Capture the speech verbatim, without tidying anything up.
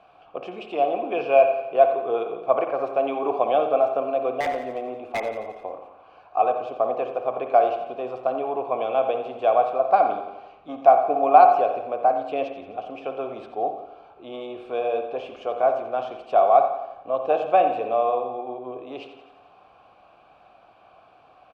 Oczywiście ja nie mówię, że jak fabryka zostanie uruchomiona, to następnego dnia będziemy mieli falę nowotworów. Ale proszę pamiętać, że ta fabryka, jeśli tutaj zostanie uruchomiona, będzie działać latami. I ta kumulacja tych metali ciężkich w naszym środowisku i w, też i przy okazji w naszych ciałach, no też będzie. No, jeśli